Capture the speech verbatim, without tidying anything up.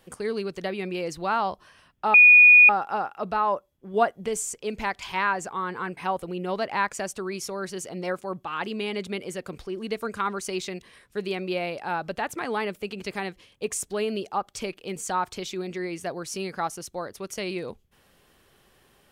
clearly with the W N B A as well, uh, uh, uh, about what this impact has on, on health. And we know that access to resources and therefore body management is a completely different conversation for the N B A. Uh, but that's my line of thinking to kind of explain the uptick in soft tissue injuries that we're seeing across the sports. What say you?